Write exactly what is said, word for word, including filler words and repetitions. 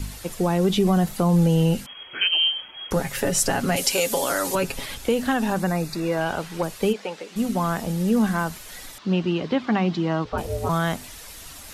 Like, why would you want to film me breakfast at my table? Or like, they kind of have an idea of what they think that you want, and you have maybe a different idea of what you want.